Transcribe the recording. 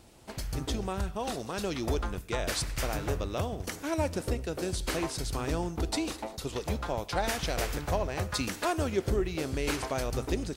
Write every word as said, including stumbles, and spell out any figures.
into my home. I know you wouldn't have guessed, but I live alone. I like to think of this place as my own boutique, cause what you call trash, I like to call antique. I know you're pretty amazed by all the things that